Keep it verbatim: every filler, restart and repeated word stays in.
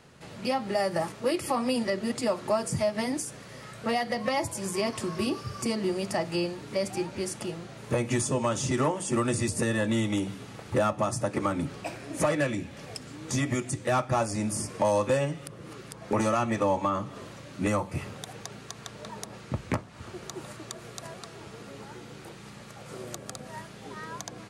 Dear brother, wait for me in the beauty of God's heavens, where the best is yet to be, till we meet again. Rest in peace, Kim. Thank you so much, Shiro. Shiro ni sister ya nini ya Pastor Kimani. Finally, tribute ya cousins or the Uriorami Doma Neoke.